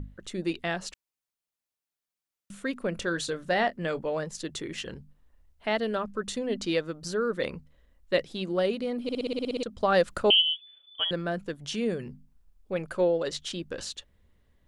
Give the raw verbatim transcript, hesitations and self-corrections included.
to the astronomical frequenters of that noble institution had an opportunity of observing that he laid in his supply of coal in the month of June, when coal is cheapest.